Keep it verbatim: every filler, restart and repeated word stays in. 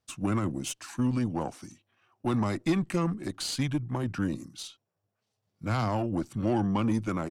when I was truly wealthy, when my income exceeded my dreams. Now, with more money than I